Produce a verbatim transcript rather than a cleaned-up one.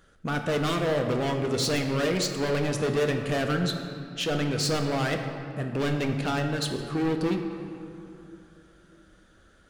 Might they not all belong to the same race, dwelling as they did in caverns, shunning the sunlight and blending kindness with cruelty?